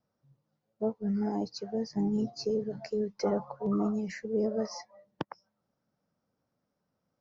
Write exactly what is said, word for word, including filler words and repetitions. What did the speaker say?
babona ikibazo nk'iki bakihutira kubimenyesha ubuyobozi